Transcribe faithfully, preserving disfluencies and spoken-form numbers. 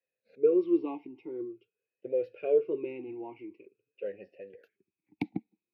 Mills was often termed the most powerful man in Washington during his tenure.